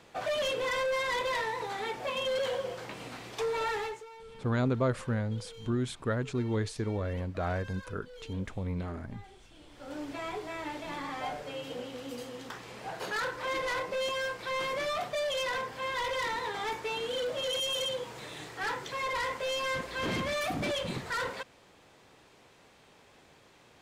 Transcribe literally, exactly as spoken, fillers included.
Surrounded by friends, Bruce gradually wasted away and died in thirteen twenty-nine.